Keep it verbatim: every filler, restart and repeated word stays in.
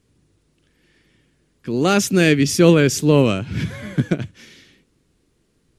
Классное, веселое слово.